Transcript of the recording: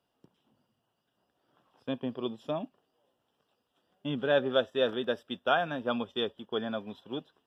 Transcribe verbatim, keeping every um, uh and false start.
Sempre em produção. Em breve vai ser a vez das pitaias, né? Já mostrei aqui colhendo alguns frutos.